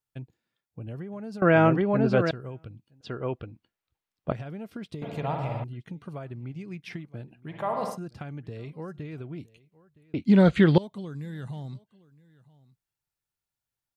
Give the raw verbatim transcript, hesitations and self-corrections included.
When everyone is around, everyone is around, are open. Are open. By having a first aid kit on hand, you can provide immediately treatment, regardless of the time of day or day of the week. You know, if you're local or near your home,